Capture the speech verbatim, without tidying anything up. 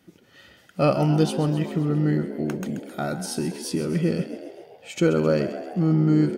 Uh, on this one you can remove all the ads, so you can see over here straight away remove